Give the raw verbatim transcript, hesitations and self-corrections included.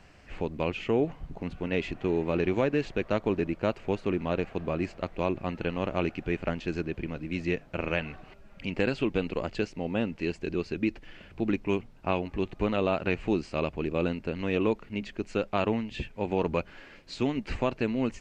Fotbal Show, cum spuneai și tu, Valeriu Vaide, spectacol dedicat fostului mare fotbalist, actual antrenor al echipei franceze de primă divizie, Rennes. Interesul pentru acest moment este deosebit. Publicul a umplut până la refuz sala polivalentă. Nu e loc nici cât să arunci o vorbă. Sunt foarte mulți